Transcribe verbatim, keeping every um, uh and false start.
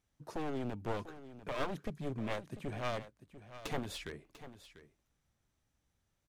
clearly in the book, all these people you've met that you had chemistry. Chemistry.